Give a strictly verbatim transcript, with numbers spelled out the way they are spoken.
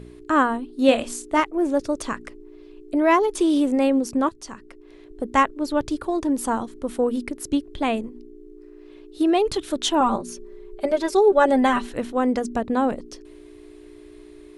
Ah, yes, that was little Tuck. In reality his name was not Tuck, but that was what he called himself before he could speak plain. He meant it for Charles, and it is all one enough if one does but know it.